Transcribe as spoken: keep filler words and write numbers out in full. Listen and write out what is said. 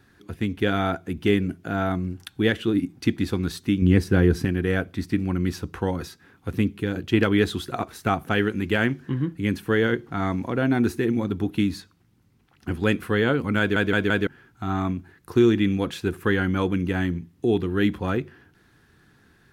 I think, uh, again, um, we actually tipped this on the Sting yesterday. I sent it out, just didn't want to miss the price. I think uh, G W S will start, start favourite in the game mm-hmm. against Freo. Um, I don't understand why the bookies have lent Freo. I know they, they, they, they um, clearly didn't watch the Freo-Melbourne game or the replay.